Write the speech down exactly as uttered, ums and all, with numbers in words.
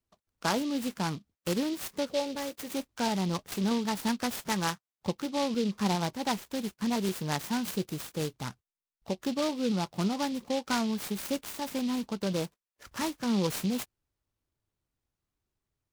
外務次官、エルンスト・フォン・バイツゼッカーらの首脳が参加したが、国防軍からはただ一人カナリスが参席していた。国防軍はこの場に高官を出席させないことで、不快感を示した。